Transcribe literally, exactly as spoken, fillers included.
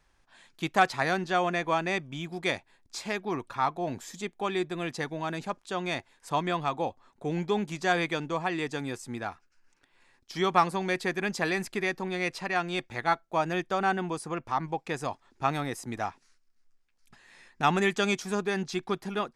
기타 자연자원에 관해 미국에 채굴, 가공, 수집 권리 등을 제공하는 협정에 서명하고 공동 기자회견도 할 예정이었습니다. 주요 방송 매체들은 젤렌스키 대통령의 차량이 백악관을 떠나는 모습을 반복해서 방영했습니다. 남은 일정이 취소된 직후